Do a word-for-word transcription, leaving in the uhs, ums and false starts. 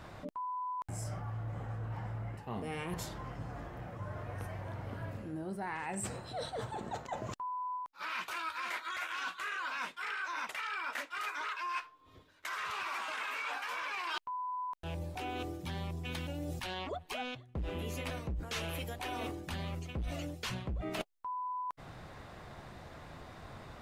Tongue. That. And those eyes.